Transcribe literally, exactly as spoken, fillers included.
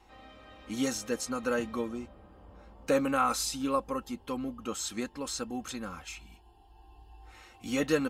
Jezdec na Draigovi, temná síla proti tomu, kdo světlo sebou přináší. Jeden